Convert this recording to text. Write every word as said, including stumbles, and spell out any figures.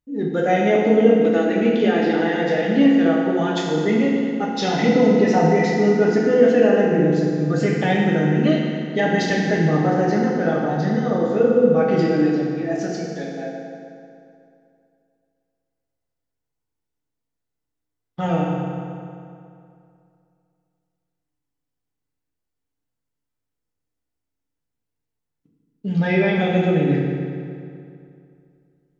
बताएँगे आपको वो लोग बता देंगे कि आज यहाँ-यहाँ जाएँगे, फिर आपको वहाँ छोड़ देंगे। आप चाहें तो उनके साथ भी एक्सप्लोर कर सकते हो या फिर अलग भी कर सकते हो। बस एक टाइम बता देंगे कि आप इस टाइम तक वापस आ जाना, फिर आप आ जाना और फिर वो बाकी जगह ले जाएँगे, ऐसा सीन रहता है। हाँ, नहीं भाई मैंने तो नहीं देखा।